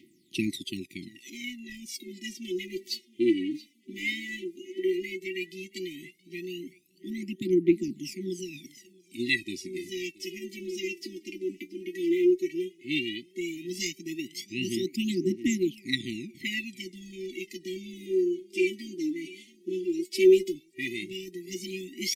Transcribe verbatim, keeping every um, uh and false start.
ਚਾਰ ਸੌ ਚਾਲ ਕੇ ਇਹ ਮੈਂ ਸਕੂਲ ਦੇ ਜ਼ਮਾਨੇ ਵਿੱਚ ਮੈਂ ਪੁਰਾਣੇ ਜਿਹੜੇ ਗੀਤ ਨੇ ਯਾਨੀ ਉਹਨਾਂ ਦੀ ਪੈਰੋਡੀ ਕਰਦੀ ਸੀ, ਮਜ਼ਾਕ ਇਹ ਲਿਖਦੇ ਸੀ ਮਜ਼ਾਕ ਚ। ਹਾਂਜੀ ਮਜ਼ਾਕ ਚ ਮਤਲਬ ਉਲਟ ਪੁਲਟ ਗਾਣੇ ਉਹ ਕਰਨਾ ਤੇ ਮਜ਼ਾਕ ਦੇ ਵਿੱਚ ਉੱਥੋਂ ਲੱਗਦੇ ਪੈਰੇ। ਫਿਰ ਜਦੋਂ ਇੱਕਦਮ ਚੇਂਜ ਹੁੰਦੇ ਨੇ ਛੇਵੀਂ ਤੋਂ ਬਾਅਦ ਗਜ਼ਲਾਂ